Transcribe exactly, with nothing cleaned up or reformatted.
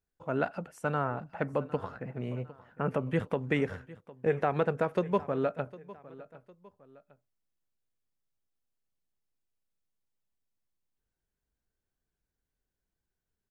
ولا لا، بس انا بحب اطبخ يعني. انا طبيخ طبيخ. انت عامه بتعرف تطبخ ولا لا؟